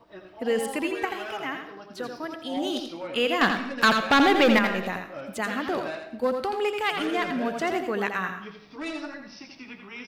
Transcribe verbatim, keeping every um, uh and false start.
ᱨᱟᱹᱥᱠᱟᱹ ᱨᱤᱧ ᱛᱟᱦᱮᱸ ᱠᱟᱱᱟ ᱡᱚᱠᱷᱚᱱ ᱤᱧᱤᱡ ᱮᱨᱟ ᱟᱯᱯᱟᱢᱮ ᱵᱮᱱᱟᱣ ᱞᱮᱫᱟ, ᱡᱟᱦᱟᱸ ᱫᱚ ᱜᱚᱛᱚᱢ ᱞᱮᱠᱟ ᱤᱧᱟᱹᱜ ᱢᱚᱪᱟᱨᱮ ᱜᱚᱞᱟᱜᱼᱟ᱾